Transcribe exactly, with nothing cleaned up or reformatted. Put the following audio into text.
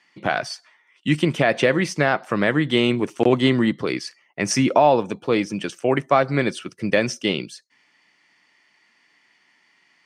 Pass. You can catch every snap from every game with full game replays and see all of the plays in just forty-five minutes with condensed games.